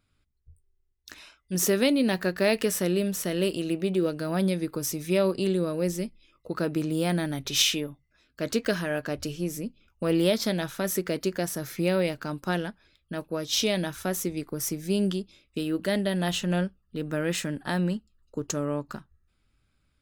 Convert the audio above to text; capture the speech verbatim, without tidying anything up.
Museveni na kaka yake Salim Saleh ilibidi wagawanye vikosi vyao ili waweze kukabiliana na tishio. Katika harakati hizi, waliacha nafasi katika safu yao ya Kampala na kuachia nafasi vikosi vingi vya Uganda National Liberation Army kutoroka.